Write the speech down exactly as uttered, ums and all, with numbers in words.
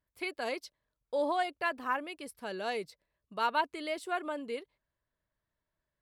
स्थित अछि, ओहो एकटा धार्मिक स्थल अछि, बाबा तिलेश्वर मन्दिर।